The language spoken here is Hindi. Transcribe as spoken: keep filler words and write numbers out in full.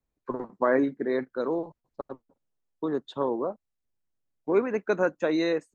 प्रोफाइल क्रिएट करो, सब कुछ अच्छा होगा। कोई भी दिक्कत चाहिए